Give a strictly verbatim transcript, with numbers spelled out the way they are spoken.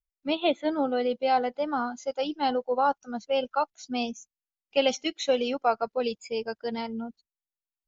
Mehe sõnul oli peale tema seda imelugu vaatamas veel kaks meest, kellest üks oli juba ka politseiga kõnelnud.